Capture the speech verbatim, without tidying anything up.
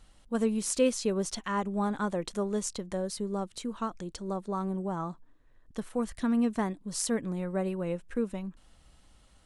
Whether Eustacia was to add one other to the list of those who loved too hotly to love long and well, the forthcoming event was certainly a ready way of proving.